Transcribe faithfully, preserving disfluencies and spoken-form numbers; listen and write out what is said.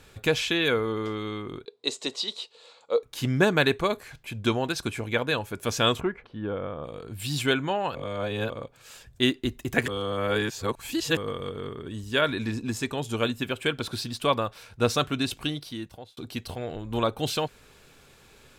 cachet euh, esthétique euh, qui, même à l'époque, tu te demandais ce que tu regardais, en fait. Enfin, c'est un truc qui, euh, visuellement, euh, est, euh, est, est, est euh, et euh, il y a les, les séquences de réalité virtuelle, parce que c'est l'histoire d'un, d'un simple d'esprit qui est, trans, qui est trans, dont la conscience